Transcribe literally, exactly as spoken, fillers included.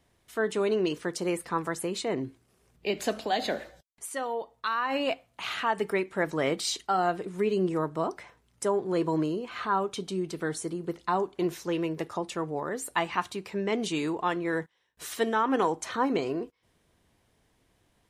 for joining me for today's conversation. It's a pleasure. So I had the great privilege of reading your book, Don't Label Me, How to Do Diversity Without Inflaming the Culture Wars. I have to commend you on your phenomenal timing.